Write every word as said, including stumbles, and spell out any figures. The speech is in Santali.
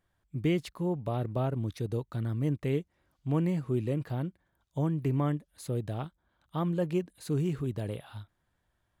ᱵᱮᱪ ᱠᱚ ᱵᱟᱨ ᱵᱟᱨ ᱢᱩᱪᱟᱹᱫᱚᱜ ᱠᱟᱱᱟ ᱢᱮᱱᱛᱮ ᱢᱚᱱᱮ ᱦᱩᱭ ᱞᱮᱱᱠᱷᱟᱱ, ᱚᱱᱼᱰᱤᱢᱟᱱᱰ ᱥᱚᱭᱫᱟ ᱟᱢ ᱞᱟᱹᱜᱤᱫ ᱥᱩᱦᱤ ᱦᱩᱭ ᱫᱟᱲᱮᱭᱟᱜᱼᱟ ᱾